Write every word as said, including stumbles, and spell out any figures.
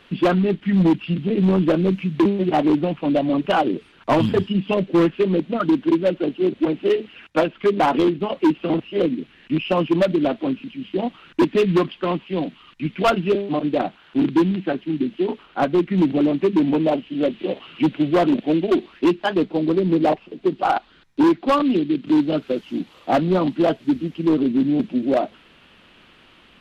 jamais pu motiver, ils n'ont jamais pu donner la raison fondamentale. En mmh. fait, ils sont coincés maintenant, les présidents sont coincés parce que la raison essentielle du changement de la Constitution était l'obtention du troisième mandat pour Denis Sassou Nguesso avec une volonté de monarchisation du pouvoir au Congo. Et ça, les Congolais ne l'acceptent pas. Et comme le président Sassou a mis en place depuis qu'il est revenu au pouvoir